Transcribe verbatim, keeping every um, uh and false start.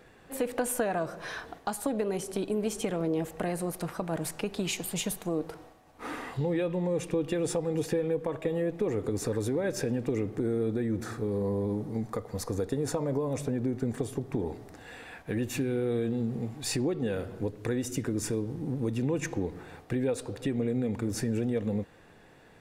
В ЦФТСРах особенности инвестирования в производство в Хабаровске какие еще существуют? Ну, я думаю, что те же самые индустриальные парки, они ведь тоже, как говорится, развиваются, они тоже э, дают, э, как вам сказать, они самое главное, что они дают инфраструктуру. Ведь э, сегодня вот провести, как говорится, в одиночку привязку к тем или иным, как говорится, инженерным